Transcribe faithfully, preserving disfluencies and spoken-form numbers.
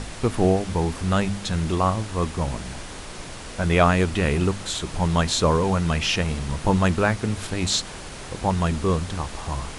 before both night and love are gone, and the eye of day looks upon my sorrow and my shame, upon my blackened face, upon my burnt-up heart.